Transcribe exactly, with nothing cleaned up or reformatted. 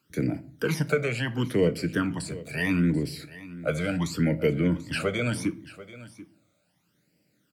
Tarsi ta dėžė būtų apsitempusi treningus, atzvimbusi mopedu, išvadinusi